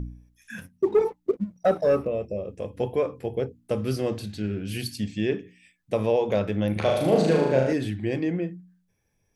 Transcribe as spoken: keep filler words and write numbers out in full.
Pourquoi? Attends, attends, attends, attends. Pourquoi, pourquoi tu as besoin de te justifier d'avoir regardé Minecraft? Moi, je l'ai regardé, j'ai bien aimé.